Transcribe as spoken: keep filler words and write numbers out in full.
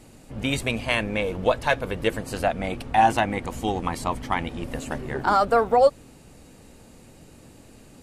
These being handmade, what type of a difference does that make as I make a fool of myself trying to eat this right here? Uh, the roll